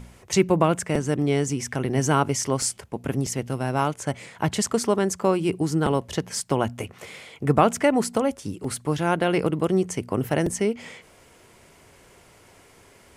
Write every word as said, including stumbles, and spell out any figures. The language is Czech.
Tři pobaltské země získaly nezávislost po první světové válce a Československo ji uznalo před sto lety. K baltskému století uspořádali odborníci konferenci,